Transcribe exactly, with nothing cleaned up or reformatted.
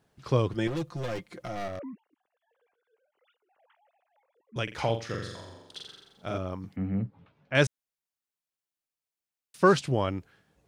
cloak, and they look like uh, like cultures. Um, mm-hmm. As first one,